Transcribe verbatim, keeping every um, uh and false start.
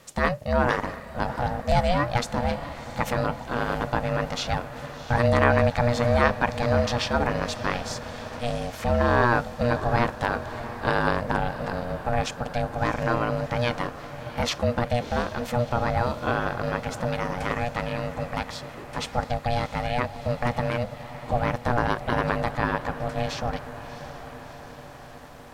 Està? La, la, el dia a dia ja està bé que fem la, la pavimentació, però hem d'anar una mica més enllà perquè no ens sobren espais. Eh, fer una, una coberta eh, del, del pavelló esportiu cobert nou a la muntanyeta és compatible amb fer un pavelló eh, amb aquesta mirada llarga i tenir un complex esportiu que ja quedaria completament coberta la, la demanda que, que pugui sortir.